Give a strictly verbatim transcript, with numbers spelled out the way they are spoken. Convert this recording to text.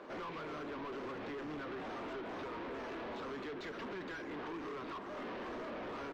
Non, mais là, moi, je vois que T M I n'avait pas. Ça veut dire que tout était une boule de la table.